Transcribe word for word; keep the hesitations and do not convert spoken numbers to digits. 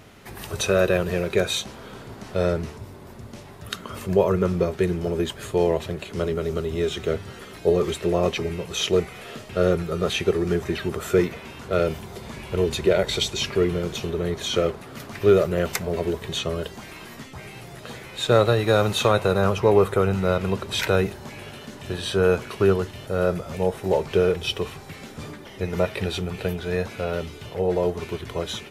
a tear down here, I guess. Um, from what I remember, I've been in one of these before, I think many, many, many years ago, although it was the larger one, not the slim, um, and that's you've got to remove these rubber feet um, in order to get access to the screw mounts underneath. So we'll do that now and we'll have a look inside. So there you go, I'm inside there now. It's well worth going in there. I mean, look at the state. There's uh, clearly um, an awful lot of dirt and stuff in the mechanism and things here, um, all over the bloody place.